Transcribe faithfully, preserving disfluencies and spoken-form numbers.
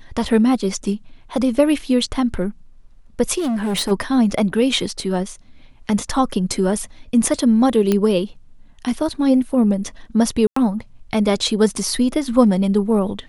that Her Majesty had a very fierce temper, but seeing her so kind and gracious to us, and talking to us in such a motherly way, I thought my informant must be wrong, and that she was the sweetest woman in the world.